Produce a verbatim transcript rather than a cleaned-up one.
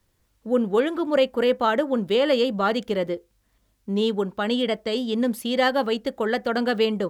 உன் ஒழுங்குமுறைக் குறைபாடு உன் வேலையை பாதிக்கிறது. நீ உன் பணியிடத்தை இன்னும் சீராக வைத்துக் கொள்ளத் தொடங்க வேண்டும்.